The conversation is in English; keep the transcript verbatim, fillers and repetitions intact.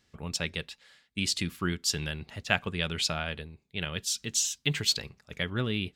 But once I get these two fruits and then tackle the other side, and, you know, it's it's interesting. Like I really